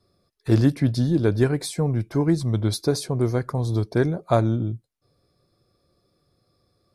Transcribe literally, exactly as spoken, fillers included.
Elle étudie la direction du tourisme de station de vacances d'hôtel à l'.